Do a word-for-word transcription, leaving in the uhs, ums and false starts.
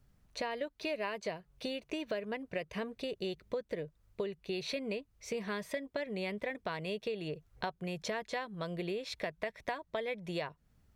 चालुक्य राजा कीर्तिवर्मन प्रथम के एक पुत्र पुलकेशिन ने सिंहासन पर नियंत्रण पाने के लिए अपने चाचा मंगलेश का तख्ता पलट दिया।